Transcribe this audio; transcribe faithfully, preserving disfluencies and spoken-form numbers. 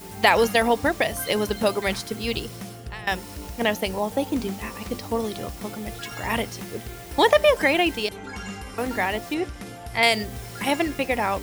that was their whole purpose. It was a pilgrimage to beauty. Um, and I was saying, well, if they can do that, I could totally do a pilgrimage to gratitude. Wouldn't that be a great idea? In gratitude. And I haven't figured out